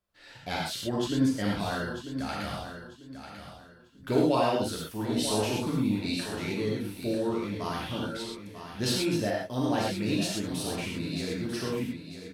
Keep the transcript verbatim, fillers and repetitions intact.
at sportsmans empire dot com. Go Wild is a free social community created for and by hunters. This means that unlike mainstream social media, your trophy